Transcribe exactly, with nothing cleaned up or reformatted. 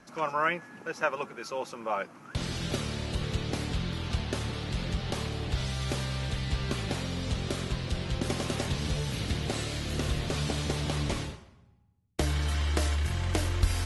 Come on, Marine, let's have a look at this awesome boat.